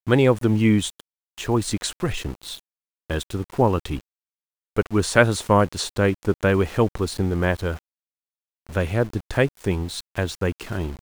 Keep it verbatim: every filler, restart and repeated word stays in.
Many of them used choice expressions as to the quality, but were satisfied to state that they were helpless in the matter. They had to take things as they came.